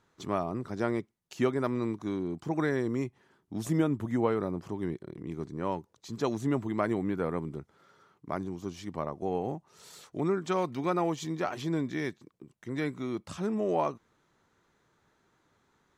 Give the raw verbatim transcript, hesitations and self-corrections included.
하지만 가장 기억에 남는 그 프로그램이 웃으면 복이 와요라는 프로그램이거든요. 진짜 웃으면 복이 많이 옵니다, 여러분들. 많이 좀 웃어주시기 바라고. 오늘 저 누가 나오시는지 아시는지 굉장히 그 탈모와